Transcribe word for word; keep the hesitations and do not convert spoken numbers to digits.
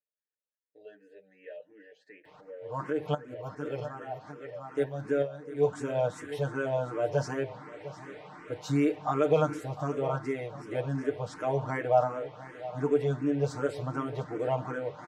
rotary club તેમજ યોગ શિક્ષક રાજા સાહેબ પછી અલગ અલગ સંસ્થાઓ દ્વારા જે જેની અંદર સ્કાઉટ ગાઈડ વાળા એ લોકો જે યોગની અંદર સરસ મજાનો જે પ્રોગ્રામ કર્યો